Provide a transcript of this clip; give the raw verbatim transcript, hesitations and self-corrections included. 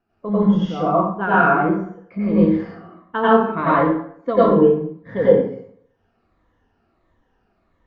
wnsio, ddaeth, cnych, alpau, sowyn, chryf.